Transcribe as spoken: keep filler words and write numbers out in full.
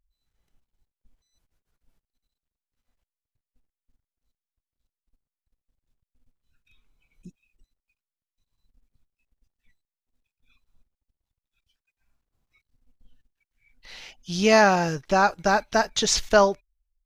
Yeah, that that that just felt